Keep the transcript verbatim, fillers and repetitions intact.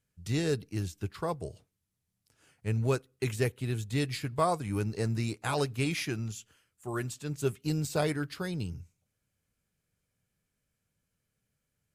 Did is the trouble. And what executives did should bother you. And, and the allegations, for instance, of insider training.